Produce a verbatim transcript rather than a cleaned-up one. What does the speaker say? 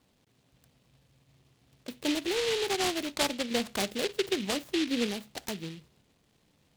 установление мирового рекорда в легкой атлетике восемь девяносто один